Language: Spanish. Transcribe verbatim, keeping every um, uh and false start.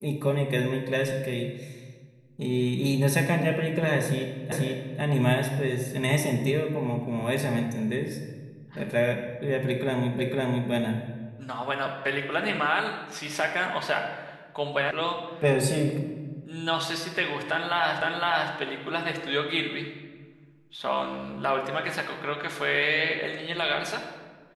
icónica, es muy clásica y, y, y no sacan ya películas así, así animadas, pues en ese sentido, como, como esa, ¿me entendés? La, otra- la película muy, película muy buena. No, bueno, película animal sí sacan, o sea, con por ejemplo, Pero sí, no sé si te gustan las, están las películas de Estudio Gilby. Son la última que sacó, creo que fue El Niño y la Garza.